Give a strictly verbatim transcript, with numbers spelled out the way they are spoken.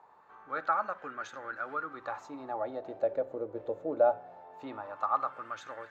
ويتعلق المشروع الأول بتحسين نوعية التكفل بالطفولة، فيما يتعلق المشروع